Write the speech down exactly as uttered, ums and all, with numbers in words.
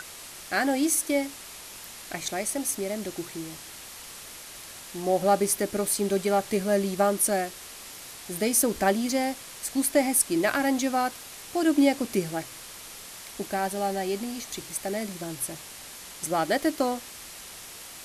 Ano, jistě. A šla jsem směrem do kuchyně. Mohla byste prosím dodělat tyhle lívance? Zde jsou talíře, zkuste hezky naaranžovat, podobně jako tyhle. Ukázala na jedny již přichystané lívance. Zvládnete to?